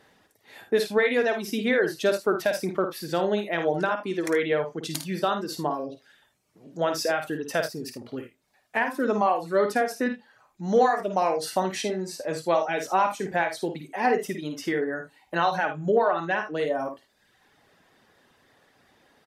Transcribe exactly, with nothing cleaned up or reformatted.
This radio that we see here is just for testing purposes only and will not be the radio which is used on this model once after the testing is complete. After the model is road tested, more of the model's functions as well as option packs will be added to the interior, and I'll have more on that layout